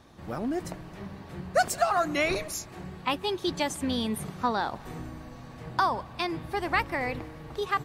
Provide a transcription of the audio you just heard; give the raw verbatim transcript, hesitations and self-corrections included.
Wellmet? That's not our names! I think he just means hello. Oh, and for the record, he happens